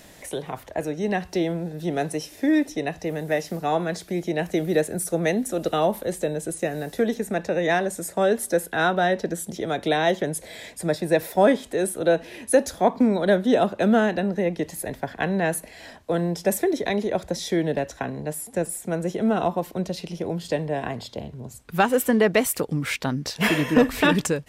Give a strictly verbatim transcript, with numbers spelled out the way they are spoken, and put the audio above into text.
wechselhaft. Also je nachdem, wie man sich fühlt, je nachdem, in welchem Raum man spielt, je nachdem, wie das Instrument so drauf ist, denn es ist ja ein natürliches Material, es ist Holz, das arbeitet, es ist nicht immer gleich. Wenn es zum Beispiel sehr feucht ist oder sehr trocken oder wie auch immer, dann reagiert es einfach anders. Und das finde ich eigentlich auch das Schöne daran, dass, dass man sich immer auch auf unterschiedliche Umstände einstellen muss. Was ist denn der beste Umstand für die Blockflöte?